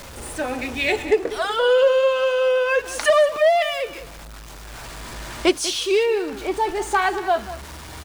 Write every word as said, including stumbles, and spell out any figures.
Song again. Oh, it's so big! It's huge! It's like the size of a